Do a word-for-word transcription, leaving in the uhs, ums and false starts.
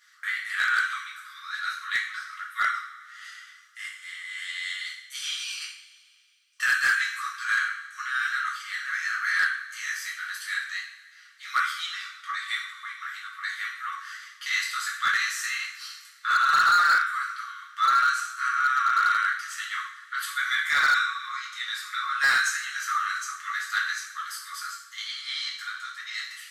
reiterar lo mismo de las moléculas, no recuerdo. Eh, y tratar de encontrar una analogía en la vida real y decirle al estudiante, imagine, por ejemplo, o imagina, por ejemplo, que esto se parece a cuando vas a, qué sé yo, al supermercado y tienes una balanza y en esa balanza pones tales y cuales cosas y tratas de identificar